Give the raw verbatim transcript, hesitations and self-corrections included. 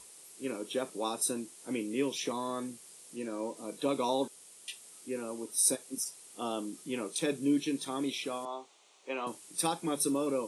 you know, Jeff Watson, I mean, Neil Schon, you know, uh, Doug Aldrich, you know, with Saints, um, you know, Ted Nugent, Tommy Shaw, you know, Taka Matsumoto,